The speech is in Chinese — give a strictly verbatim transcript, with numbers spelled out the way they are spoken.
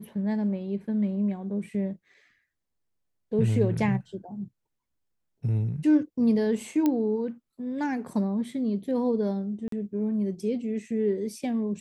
存在的每一分每一秒都是都是有价嗯值的。嗯就是你的虚无，那可能是你最后的，就是比如说你的结局是陷入